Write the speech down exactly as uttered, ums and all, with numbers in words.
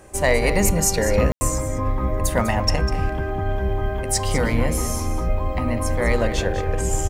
So it is mysterious, it's romantic, it's curious, and it's very luxurious.